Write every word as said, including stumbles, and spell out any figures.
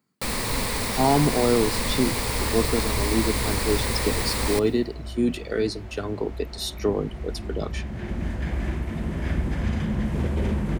Palm oil is cheap, the workers on the legal plantations get exploited, and huge areas of jungle get destroyed for its production.